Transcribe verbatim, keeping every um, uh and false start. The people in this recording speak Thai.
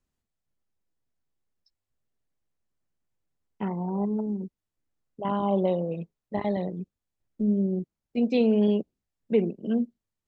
อ่าได้เลยได้เลยอืมจริงๆบิ่ม